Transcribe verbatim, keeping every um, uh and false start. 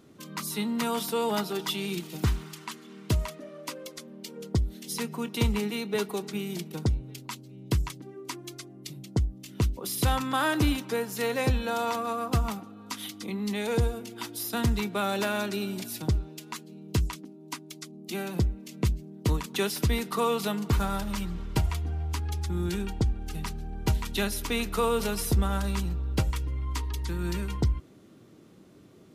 Sineusowazochita sikuti ndilibekopita osamandi pezelelo ine sandi balalitsa. Yeah, but just because I'm kind to you, yeah. Just because I smile to you.